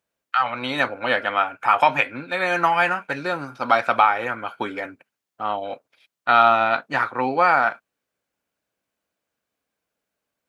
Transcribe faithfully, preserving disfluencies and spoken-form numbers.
อ่าวันนี้เนี่ยผมก็อยากจะมาถามความเห็นเล็กๆน้อยๆเนาะเป็นเรื่องสบายๆที่เรามาคุยกันเอาอ่าอยากรู้ว่า